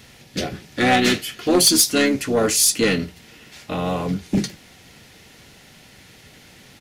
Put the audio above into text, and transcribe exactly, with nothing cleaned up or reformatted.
Yeah, and it's closest thing to our skin. Um,